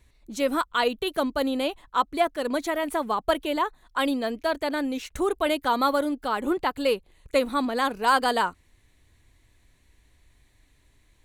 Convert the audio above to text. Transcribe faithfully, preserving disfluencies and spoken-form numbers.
जेव्हा आय.टी. कंपनीने आपल्या कर्मचाऱ्यांचा वापर केला आणि नंतर त्यांना निष्ठुरपणे कामावरून काढून टाकले तेव्हा मला राग आला.